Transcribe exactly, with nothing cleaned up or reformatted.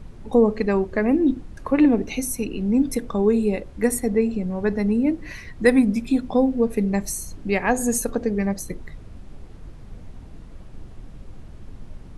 قوة كده، وكمان كل ما بتحسي إن أنتِ قوية جسديًا وبدنيًا، ده بيديكِ قوة في النفس، بيعزّز ثقتِك بنفسِك.